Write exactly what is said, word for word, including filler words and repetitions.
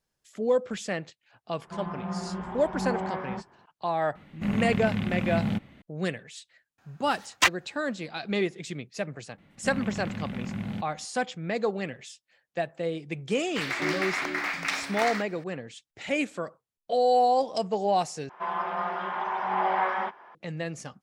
four percent of companies, four percent of companies are mega, mega winners. But the returns, maybe it's, excuse me, seven percent. seven percent of companies are such mega winners that they, the gains from those small mega winners pay for all of the losses and then some.